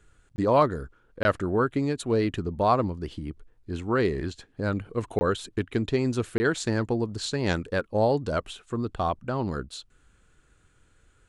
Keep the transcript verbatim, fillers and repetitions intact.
The auger, after working its way to the bottom of the heap, is raised, and, of course, it contains a fair sample of the sand at all depths from the top downwards.